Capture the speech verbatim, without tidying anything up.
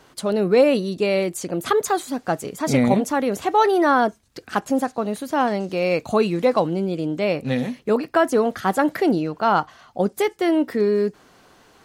저는 왜 이게 지금 삼 차 수사까지 사실 네. 검찰이 세 번이나 같은 사건을 수사하는 게 거의 유례가 없는 일인데 네. 여기까지 온 가장 큰 이유가 어쨌든 그